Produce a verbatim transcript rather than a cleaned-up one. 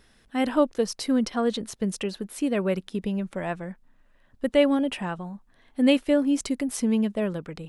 I had hoped those two intelligent spinsters would see their way to keeping him forever, but they want to travel, and they feel he's too consuming of their liberty.